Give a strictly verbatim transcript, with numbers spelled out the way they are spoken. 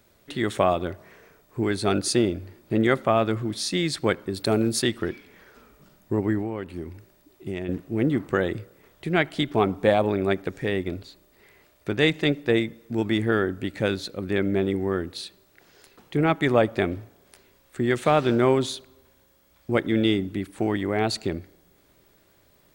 to your Father who is unseen. Then your Father who sees what is done in secret will reward you. And when you pray, do not keep on babbling like the pagans, for they think they will be heard because of their many words. Do not be like them, for your Father knows what you need before you ask him.